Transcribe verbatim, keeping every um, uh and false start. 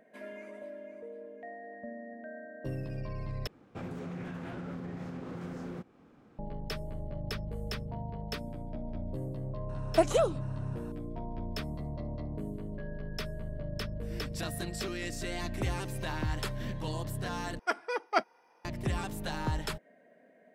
Czasem czuję się jak rapstar, popstar, jak trapstar.